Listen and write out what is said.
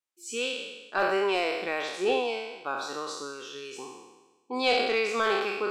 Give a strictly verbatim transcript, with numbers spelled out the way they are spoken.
сей огоняет рождение во взрослую жизнь. Некоторые из маленьких